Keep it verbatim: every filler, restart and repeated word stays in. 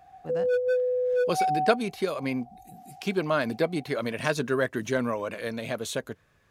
with it? Well, so the W T O, I mean, keep in mind, the W T O, I mean, it has a director general and they have a secretary